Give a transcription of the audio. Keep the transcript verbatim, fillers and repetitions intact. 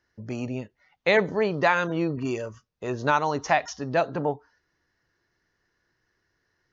obedient. Every dime you give is not only tax deductible,